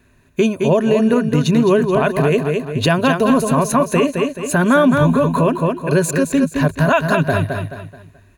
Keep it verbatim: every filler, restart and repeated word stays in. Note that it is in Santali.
ᱤᱧ ᱚᱨᱞᱮᱱᱰᱳ ᱰᱤᱡᱱᱤ ᱳᱣᱟᱨᱞᱰ ᱯᱟᱨᱠ ᱨᱮ ᱡᱟᱸᱜᱟ ᱫᱚᱦᱚ ᱥᱟᱶ ᱥᱟᱶᱛᱮ ᱥᱟᱱᱟᱢ ᱵᱷᱩᱜᱟᱹᱜ ᱠᱷᱚᱱ ᱨᱟᱹᱥᱠᱟᱹ ᱛᱮᱧ ᱛᱷᱟᱨᱛᱷᱟᱨᱟᱜ ᱠᱟᱱ ᱛᱟᱦᱮᱸ ᱾